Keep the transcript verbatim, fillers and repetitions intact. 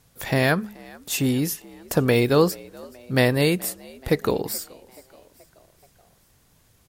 ham, cheese, tomatoes, mayonnaise, pickles.